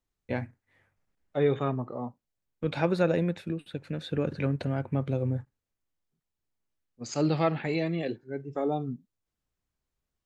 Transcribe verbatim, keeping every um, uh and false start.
يعني. ايوه فاهمك اه. وتحافظ على قيمة فلوسك في نفس الوقت لو انت معاك مبلغ ما. بس هل ده فعلا حقيقي؟ يعني الحاجات دي فعلا